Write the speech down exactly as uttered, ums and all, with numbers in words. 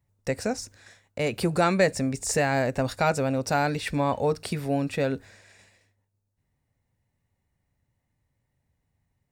טקסס, כי הוא גם בעצם ביצע את המחקר הזה, ואני רוצה לשמוע עוד כיוון של